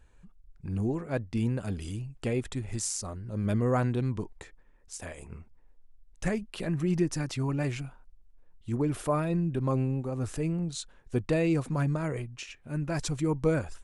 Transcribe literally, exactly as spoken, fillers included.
Nur ad-Din Ali gave to his son a memorandum book, saying, "Take and read it at your leisure. You will find, among other things, the day of my marriage and that of your birth.